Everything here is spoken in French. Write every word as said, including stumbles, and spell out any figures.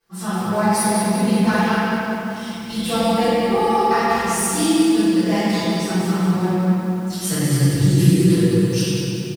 Enfin, moi qui sont devenus parents, puis qui ont fait pas apprécié peut-être les enfants. Ça nous a pris de